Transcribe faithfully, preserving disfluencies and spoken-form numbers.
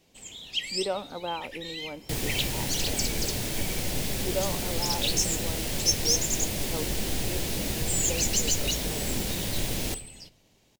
You don't allow anyone to get access. You don't allow anyone to get no conviction, sacred, or